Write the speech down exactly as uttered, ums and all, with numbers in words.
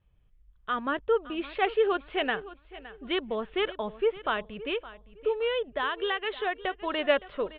আমার তো বিশ্বাসই হচ্ছে না যে বসের অফিস পার্টিতে তুমি ওই দাগ লাগা শার্টটা পরে যাচ্ছ।